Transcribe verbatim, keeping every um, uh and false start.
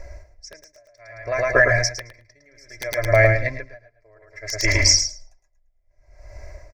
Since that time, Blackburn has been continuously governed by an independent board of trustees.